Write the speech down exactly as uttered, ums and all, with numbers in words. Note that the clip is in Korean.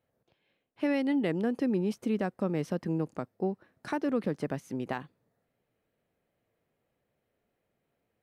해외는 랩넌트 미니스트리 닷컴에서 등록받고 카드로 결제받습니다.